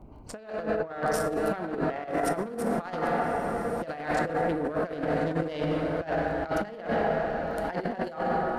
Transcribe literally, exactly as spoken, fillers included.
So of course, we come to that. So I'm really surprised that I actually did work on it in a day. But I'll tell you, I did have the